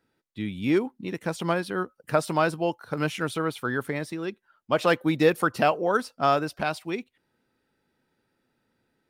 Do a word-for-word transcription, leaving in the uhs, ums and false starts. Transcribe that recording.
Do you need a customizer, customizable commissioner service for your fantasy league, much like we did for Tout Wars uh, this past week?